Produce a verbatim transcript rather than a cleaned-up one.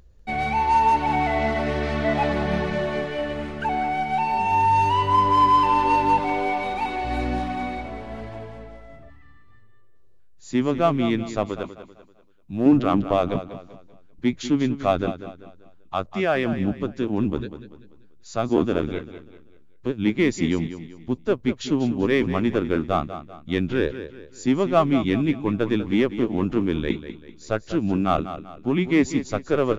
சிவகாமியின் சபதம் மூன்றாம் பாகம். பிக்ஷுவின் காதல். அத்தியாயம் முப்பத்து ஒன்பது. சகோதரர்கள். லிகேசியும் புத்த பிக்ஷுவும் ஒரே மனிதர்கள் தான் என்று சிவகாமி எண்ணிக்கொண்டதில் வியப்பு ஒன்றுமில்லை. சற்று முன்னால் புலிகேசி சக்கரவர்த்தி